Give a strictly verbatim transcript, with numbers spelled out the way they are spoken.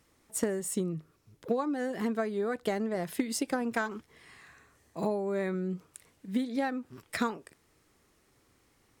taget sin bror med. Han var i øvrigt gerne være fysiker engang. Og øhm, William kom,